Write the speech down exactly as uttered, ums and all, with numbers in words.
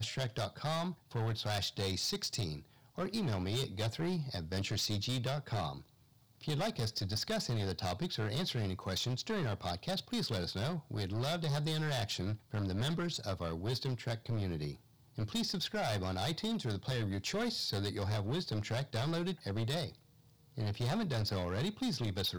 track.com forward slash day 16 or email me at guthrie at venturecg dot com. If you'd like us to discuss any of the topics or answer any questions during our podcast, please let us know. We'd love to have the interaction from the members of our Wisdom Trek community. And please subscribe on iTunes or the player of your choice so that you'll have Wisdom Trek downloaded every day. And if you haven't done so already, please leave us